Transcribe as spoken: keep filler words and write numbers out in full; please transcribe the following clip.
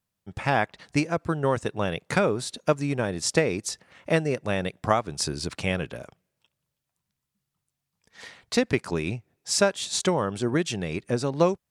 impact the upper North Atlantic coast of the United States and the Atlantic provinces of Canada. Typically, such storms originate as a low